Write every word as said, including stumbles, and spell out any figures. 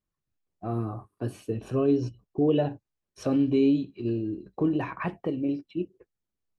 اه بس فرايز، كولا، ساندي، ال... كل ح- حتى الميلك شيك.